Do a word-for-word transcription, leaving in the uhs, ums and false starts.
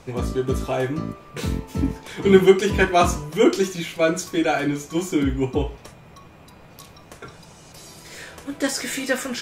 was wir betreiben. Und in Wirklichkeit war es wirklich die Schwanzfeder eines Dusselgo. Und das Gefieder von